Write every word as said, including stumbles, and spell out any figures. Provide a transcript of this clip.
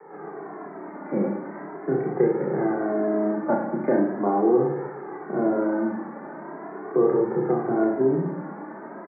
Oke, itu kita uh, pastikan bahwa uh, suara tukang lagi